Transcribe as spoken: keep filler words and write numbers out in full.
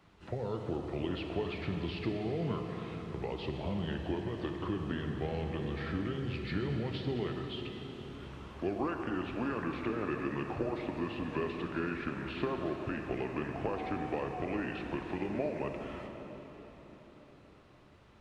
Park, where police questioned the store owner about some hunting equipment that could be involved in the shootings. Jim, what's the latest? Well, Rick, as we understand it, in the course of this investigation, several people have been questioned by police, but for the moment,